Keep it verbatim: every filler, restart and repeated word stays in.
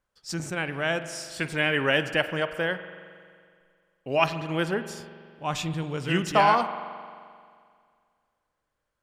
Cincinnati Reds. Cincinnati Reds, definitely up there. Washington Wizards. Washington Wizards. Utah. Yeah.